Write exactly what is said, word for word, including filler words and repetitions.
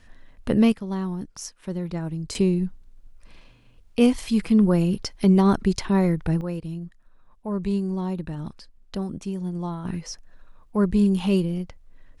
but make allowance for their doubting too. If you can wait and not be tired by waiting, or being lied about, don't deal in lies, or being hated,